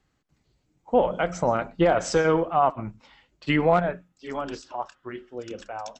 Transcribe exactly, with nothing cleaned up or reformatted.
Cool, excellent. Yeah, so um, do you want to do you want to just talk briefly about